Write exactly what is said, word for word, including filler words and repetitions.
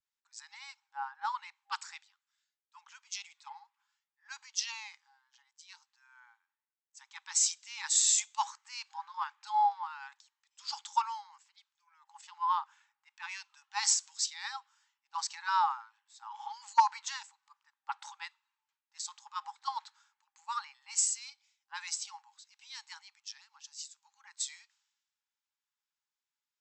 quelques années, ben là on n'est pas très bien. Donc le budget du temps, le budget, euh, j'allais dire, de sa capacité à supporter pendant un temps euh, qui est toujours trop long, Philippe nous le confirmera, des périodes de baisse boursière. Et dans ce cas-là, euh, ça renvoie au budget, il ne faut peut-être pas trop mettre des sommes trop importantes pour pouvoir les laisser investir en bourse. Et puis il y a un dernier budget, moi j'insiste beaucoup là-dessus,